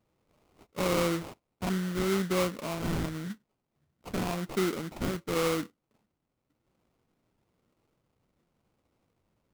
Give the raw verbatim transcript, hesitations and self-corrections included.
is I'm really big on trying to incorporate